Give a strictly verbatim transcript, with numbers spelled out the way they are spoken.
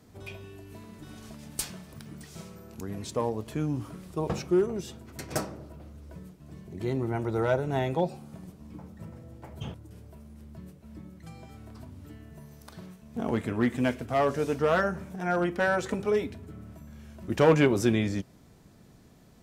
Reinstall the two Phillips screws. Again, remember they're at an angle. Now we can reconnect the power to the dryer and our repair is complete. We told you it was an easy